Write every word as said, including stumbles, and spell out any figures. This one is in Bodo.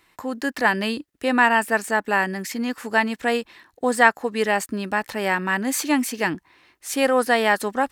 खौ दोद्रानै बेमार आजार जाब्ला नोंसिनि खुगानिफ्राय अजा खबिराजनि बाथ्राया मानो सिगां सिगां? सेर अजाया जब्राब